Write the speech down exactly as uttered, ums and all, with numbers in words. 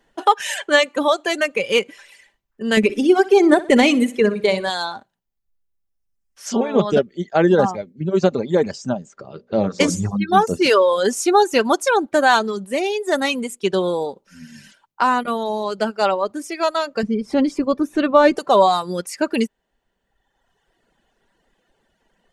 なんかほんとになんか、え、なんか言い訳になってないんですけどみたいな。そういうのって、いあれじゃないですか、みのりさんとかイライラしないんですか？だからそえ、しの日本人ますとして。よ、しますよ。もちろんただ、あの、全員じゃないんですけど、うん。あの、だから私がなんか一緒に仕事する場合とかは、もう近くに